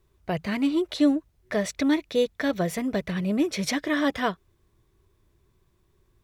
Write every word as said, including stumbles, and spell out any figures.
पता नहीं क्यों कस्टमर केक का वजन बताने में झिझक रहा था।